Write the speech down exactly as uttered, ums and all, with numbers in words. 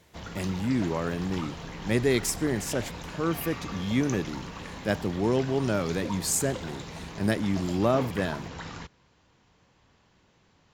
and you are in me. May they experience such perfect unity that the world will know that you sent me and that you love them